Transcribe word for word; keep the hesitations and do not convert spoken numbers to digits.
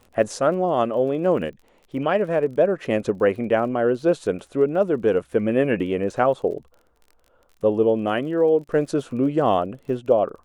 Had Sun Lan only known it, he might have had a better chance of breaking down my resistance through another bit of femininity in his household. The little nine-year-old Princess Luyan, his daughter.